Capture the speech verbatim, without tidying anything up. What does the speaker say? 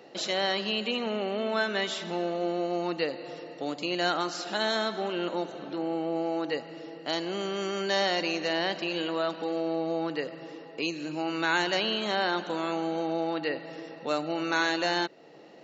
شاهد ومشهود قتل أصحاب الأخدود النار ذات الوقود إذ هم عليها قعود وهم على